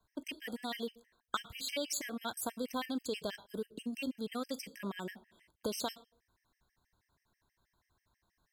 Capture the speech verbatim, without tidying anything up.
പതിനാലിൽ അഭിഷേക് ശർമ്മ സംവിധാനം ചെയ്ത ഒരു ഇന്ത്യൻ വിനോദ ചിത്രമാണ് ദശ.